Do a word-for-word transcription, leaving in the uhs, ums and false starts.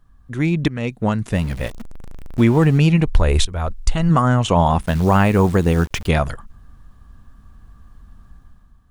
Agreed to make one thing of it. We were to meet at a place about ten miles off and ride over there together.